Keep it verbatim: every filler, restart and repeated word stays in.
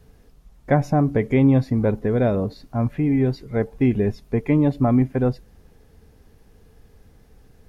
Cazan pequeños invertebrados, anfibios, reptiles, pequeños mamíferos